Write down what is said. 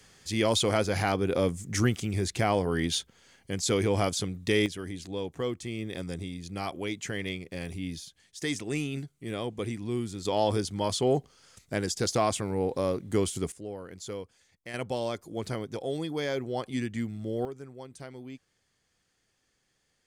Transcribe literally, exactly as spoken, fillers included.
He also has a habit of drinking his calories. And so he'll have some days where he's low protein and then he's not weight training and he's stays lean, you know, but he loses all his muscle and his testosterone will, uh, goes through the floor. And so anabolic one time, the only way I'd want you to do more than one time a week